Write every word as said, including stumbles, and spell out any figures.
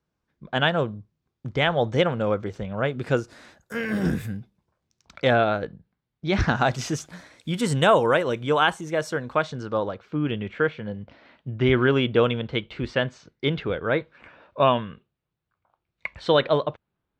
And I know damn well they don't know everything, right? Because, uh, yeah, I just, you just know, right? Like, you'll ask these guys certain questions about, like, food and nutrition, and they really don't even take two cents into it, right? Um, so, like, a, a